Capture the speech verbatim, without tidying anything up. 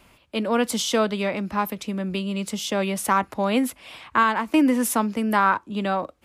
in order to show that you're an imperfect human being, you need to show your sad points. And I think this is something that, you know,